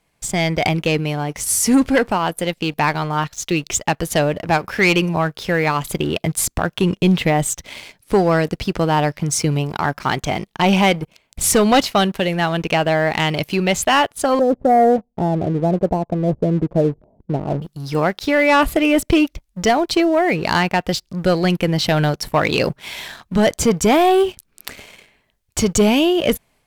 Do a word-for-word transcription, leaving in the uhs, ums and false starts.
and gave me like super positive feedback on last week's episode about creating more curiosity and sparking interest for the people that are consuming our content. I had so much fun putting that one together, and if you missed that solo show um, and you want to go back and listen because now your curiosity is piqued, don't you worry. I got the, sh- the link in the show notes for you. But today, today is